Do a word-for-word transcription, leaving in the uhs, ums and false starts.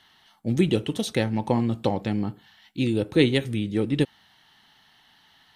Un video a tutto schermo con Totem, il player video di The